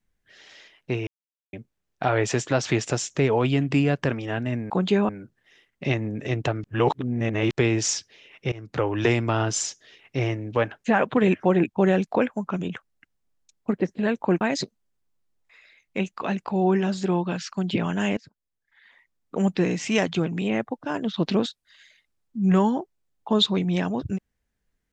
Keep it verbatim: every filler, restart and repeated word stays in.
Eh, a veces las fiestas de hoy en día terminan en, conllevan en, en, tan- lo- en naipes, en problemas, en, bueno, Claro, por el, por el, por el alcohol, Juan Camilo, porque es que el alcohol va a eso. El co- alcohol, las drogas conllevan a eso. Como te decía, yo en mi época, nosotros no consumíamos